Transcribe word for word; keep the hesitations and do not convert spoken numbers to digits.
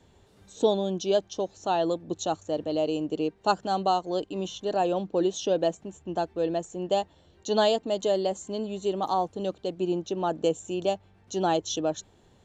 Sonuncuya çoxsaylı bıçaq zərbələri indirib. Faktla bağlı İmişli rayon polis şöbəsinin istintaq bölməsində Cinayət Məcəlləsinin yüz iyirmi altı nöqtə birinci maddəsi ilə cinayət işi başlanıb.